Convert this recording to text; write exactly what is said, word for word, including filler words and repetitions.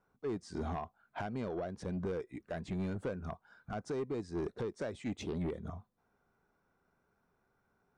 辈子哈、哦、还没有完成的感情缘分哈、哦，那这一辈子可以再续前缘哦。